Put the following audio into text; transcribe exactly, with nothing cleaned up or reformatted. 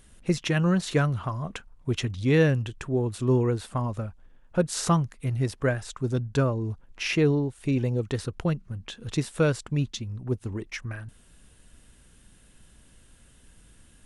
His generous young heart, which had yearned towards Laura's father, had sunk in his breast with a dull, chill feeling of disappointment at his first meeting with the rich man.